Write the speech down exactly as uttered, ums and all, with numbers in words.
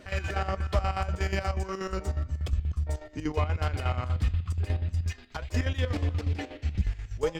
As a body a world, you wanna know. I tell you, when you